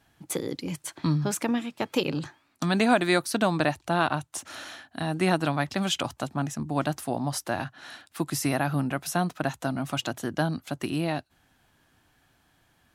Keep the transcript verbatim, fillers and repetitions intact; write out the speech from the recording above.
tidigt. Mm. Hur ska man räcka till? Men det hörde vi också de berätta att eh, det hade de verkligen förstått, att man liksom båda två måste fokusera hundra procent på detta under den första tiden, för att det är